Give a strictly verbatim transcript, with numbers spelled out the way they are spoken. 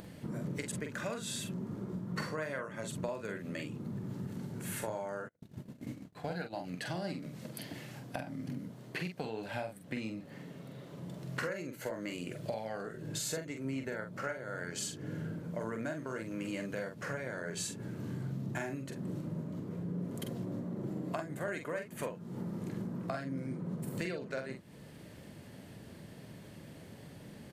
It's because prayer has bothered me for quite a long time. Um, people have been praying for me or sending me their prayers or remembering me in their prayers, and I'm very grateful. I feel that it